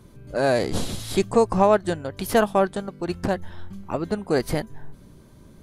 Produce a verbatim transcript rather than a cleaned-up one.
শিক্ষক হওয়ার জন্য টিচার হওয়ার জন্য পরীক্ষার আবেদন করেছেন